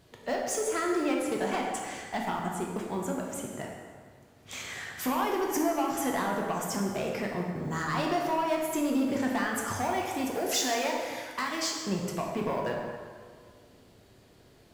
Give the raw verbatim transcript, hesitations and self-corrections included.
Ob Sie das Handy jetzt wieder hat, erfahren Sie auf unserer Webseite. Freude über Zuwachs hat auch der Bastian Baker. Und nein, bevor jetzt seine weiblichen Fans kollektiv aufschreien, er ist nicht Papi geworden.